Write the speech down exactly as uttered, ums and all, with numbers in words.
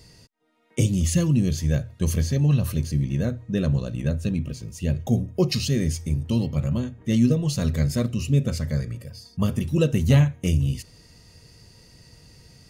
En ISAE Universidad te ofrecemos la flexibilidad de la modalidad semipresencial. Con ocho sedes en todo Panamá, te ayudamos a alcanzar tus metas académicas. Matricúlate ya en ISAE.